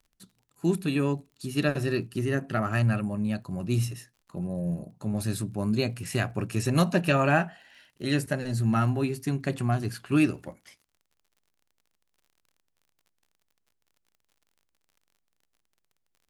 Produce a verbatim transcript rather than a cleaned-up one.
Justo yo quisiera hacer, quisiera trabajar en armonía, como dices, como, como se supondría que sea, porque se nota que ahora ellos están en su mambo y yo estoy un cacho más excluido, ponte.